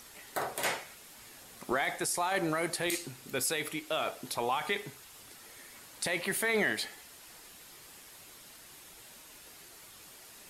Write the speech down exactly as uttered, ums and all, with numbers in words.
Rack the slide and rotate the safety up. To lock it, take your fingers,